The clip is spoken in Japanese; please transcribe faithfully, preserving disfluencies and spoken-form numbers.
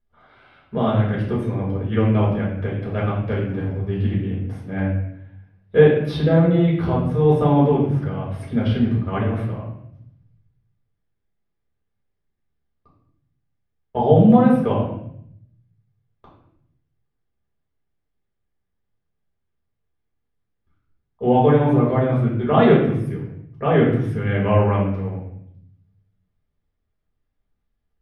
まあ、なんか一つのことでいろんなことやったり、戦ったりみたいなことできるゲームですね。え、ちなみに、カツオさんはどうですか？好きな趣味とかありますか？あ、ほんまですか？わかります、わかります。でライオットっすよ。ライオットっすよね、バロラント。